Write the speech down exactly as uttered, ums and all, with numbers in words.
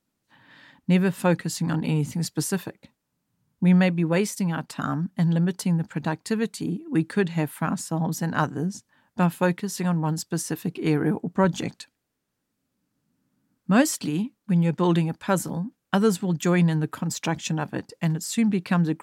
never focusing on anything specific. We may be wasting our time and limiting the productivity we could have for ourselves and others by focusing on one specific area or project. Mostly, when you're building a puzzle, others will join in the construction of it, and it soon becomes a